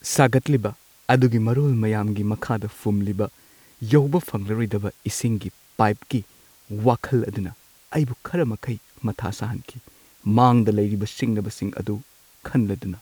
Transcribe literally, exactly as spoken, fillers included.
ꯁꯥꯒꯠꯂꯤꯕ ꯑꯗꯨꯒꯤ ꯃꯔꯣꯜ ꯃꯌꯥꯝꯒꯤ ꯃꯈꯥꯗ ꯐꯨꯝꯂꯤꯕ ꯌꯧꯕ ꯐꯪꯂꯔꯣꯏꯗꯕ ꯏꯁꯤꯡꯒꯤ ꯄꯥꯏꯞꯀꯤ ꯋꯥꯈꯜ ꯑꯗꯨꯅ ꯑꯩꯕꯨ ꯈꯔ ꯃꯈꯩ ꯃꯊꯥ ꯁꯥꯍꯟꯈꯤ, ꯃꯥꯡꯗ ꯂꯩꯔꯤꯕ ꯁꯤꯡꯅꯕꯁꯤꯡ ꯑꯗꯨ ꯈꯟꯂꯗꯨꯅ꯫